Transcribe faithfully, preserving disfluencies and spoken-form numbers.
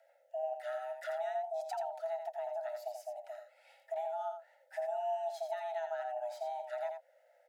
가면 이 점 오 퍼센트까지도 갈 수 있습니다. 그리고 금시장이라고 하는 것이 가격